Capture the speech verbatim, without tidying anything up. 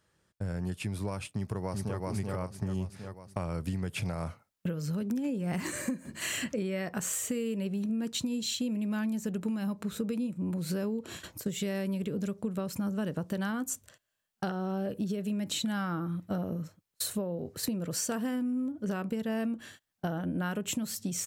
něčím zvláštní pro vás, pro vás unikátní a výjimečná? Rozhodně je. Je asi nejvýjimečnější minimálně za dobu mého působení v muzeu, což je někdy od roku dva tisíce osmnáct až dva tisíce devatenáct. Je výjimečná svou, svým rozsahem, záběrem, náročností